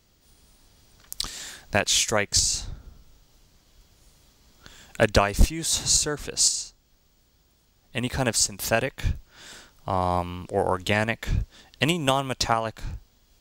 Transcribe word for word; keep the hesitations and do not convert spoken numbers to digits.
that strikes a diffuse surface, any kind of synthetic um, or organic, any non-metallic